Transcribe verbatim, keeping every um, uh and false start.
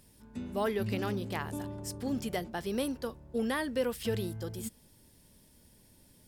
Voglio che in ogni casa spunti dal pavimento un albero fiorito di